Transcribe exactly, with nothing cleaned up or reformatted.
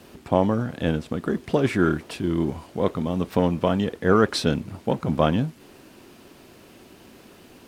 Palmer, and it's my great pleasure to welcome on the phone Vanya Erickson. Welcome, Vanya.